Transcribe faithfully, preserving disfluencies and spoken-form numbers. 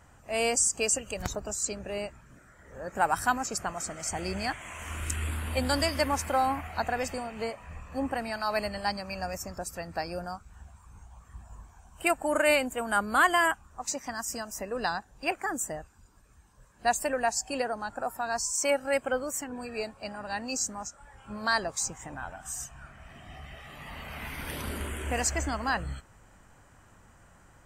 es, que es el que nosotros siempre trabajamos y estamos en esa línea, en donde él demostró, a través de un, de un premio Nobel en el año mil novecientos treinta y uno, qué ocurre entre una mala oxigenación celular y el cáncer. Las células killer o macrófagas se reproducen muy bien en organismos mal oxigenados. Pero es que es normal.